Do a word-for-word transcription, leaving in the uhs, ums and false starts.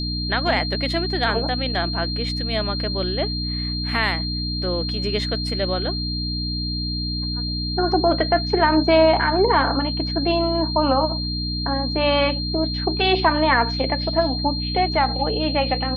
না গো, এত কিছু আমি তো বলো। জানতামই না, ভাগ্যিস তুমি আমাকে বললে। হ্যাঁ, তো কি জিজ্ঞেস করছিলে বলো। আমি তোমাকে বলতে চাচ্ছিলাম যে আমি না মানে কিছুদিন হলো আহ, যে একটু ছুটি সামনে আছে, এটা কোথাও ঘুরতে যাব এই জায়গাটা